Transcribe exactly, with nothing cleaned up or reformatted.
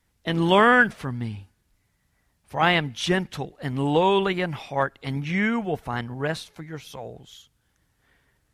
and learn from me. For I am gentle and lowly in heart, and you will find rest for your souls.